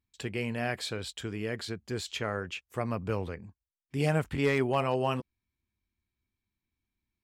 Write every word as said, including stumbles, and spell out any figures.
to gain access to the exit discharge from a building. The N F P A one oh one